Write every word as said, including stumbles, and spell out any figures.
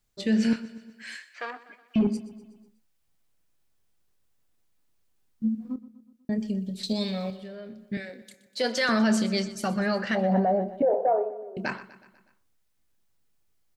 觉得他还挺不错呢。我觉得，嗯，就这样的话，其实给小朋友看也还蛮有具有教育意义吧。